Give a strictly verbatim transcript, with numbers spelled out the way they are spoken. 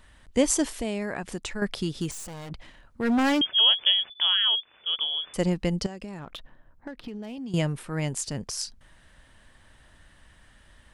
This affair of the turkey, he said, reminds that have been dug out. Herculaneum, for instance.